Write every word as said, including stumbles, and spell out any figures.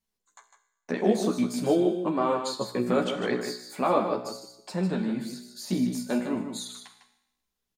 They also eat small amounts of invertebrates, flower buds, tender leaves, seeds and roots.